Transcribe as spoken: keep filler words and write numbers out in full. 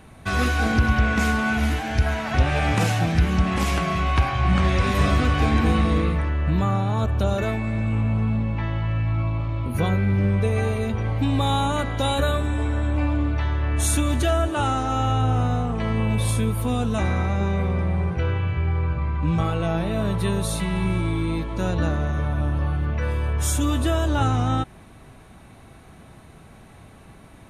Mataram Vande Mataram Sujala Suphala मलयज Sheetla Sujala.